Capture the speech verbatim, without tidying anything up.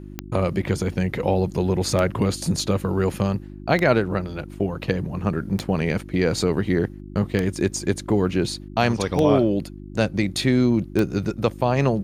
uh, because I think all of the little side quests and stuff are real fun. I got it running at four K, one hundred twenty F P S over here. Okay, it's it's it's gorgeous. I'm like told that the two, the, the, the final